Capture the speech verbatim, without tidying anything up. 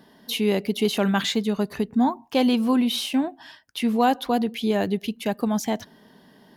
tu, que tu es sur le marché du recrutement. Quelle évolution tu vois, toi, depuis, euh, depuis que tu as commencé à travailler